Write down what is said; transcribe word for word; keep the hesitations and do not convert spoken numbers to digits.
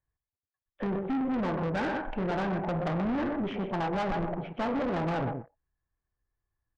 El fill menor d'edat quedarà en companyia i sota la guàrdia i custòdia de la mare.